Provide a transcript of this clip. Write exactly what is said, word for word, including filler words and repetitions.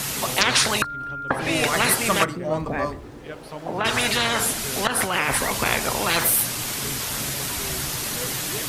Actually, me, oh, let's somebody on the boat. Yep, let me just let's laugh real quick. Let's.